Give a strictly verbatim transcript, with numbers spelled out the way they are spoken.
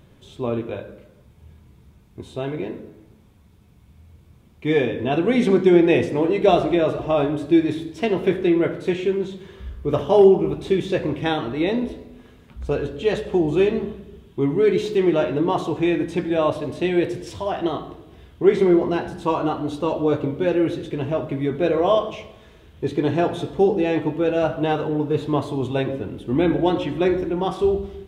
slowly back. And same again. Good. Now the reason we're doing this, and I want you guys and girls at home to do this ten or fifteen repetitions with a hold of a two second count at the end. So that it just pulls in. We're really stimulating the muscle here, the tibialis anterior, to tighten up. The reason we want that to tighten up and start working better is it's going to help give you a better arch. It's going to help support the ankle better now that all of this muscle is lengthened. Remember, once you've lengthened the muscle,